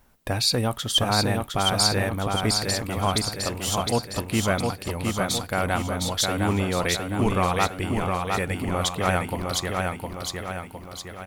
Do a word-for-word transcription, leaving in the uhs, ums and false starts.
Tässä jaksossa ääneen pääsee melko pitkässäkin haastattelussa Otto Kivemäki, jonka kanssa käydään muun muassa juniori uraa läpi ja tietenkin myöskin ajankohtaisia ajankohtaisia ajankohtaisia